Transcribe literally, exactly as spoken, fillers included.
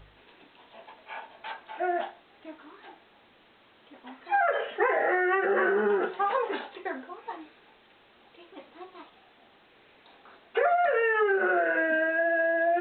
They're gone. They're all gone. Thomas, they're gone. David, bye-bye.